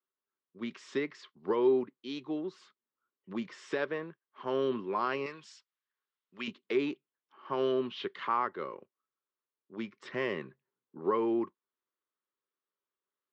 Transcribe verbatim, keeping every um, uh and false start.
Week six, road Eagles. Week seven, home Lions. Week eight, home Chicago. Week ten, road